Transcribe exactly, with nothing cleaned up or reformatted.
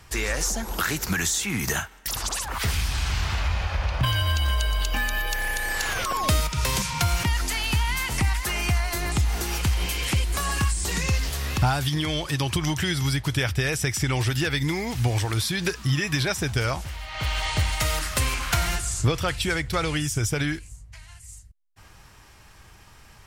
T S rythme le Sud. À Avignon et dans tout le Vaucluse, vous écoutez R T S, excellent jeudi avec nous. Bonjour le Sud, il est déjà sept heures. Votre actu avec toi Loris, salut.